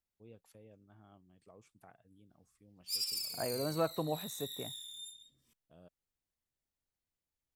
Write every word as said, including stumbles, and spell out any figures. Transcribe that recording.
وهي كفايه انها ما يطلعوش متعقدين او فيهم مشاكل او ايوه، ده كده. بالنسبه لك طموح الست يعني.